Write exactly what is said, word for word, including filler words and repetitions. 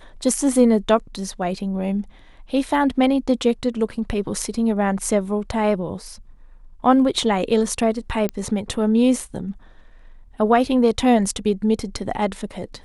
Just as in a doctor's waiting room, he found many dejected-looking people sitting around several tables, on which lay illustrated papers meant to amuse them, awaiting their turns to be admitted to the advocate.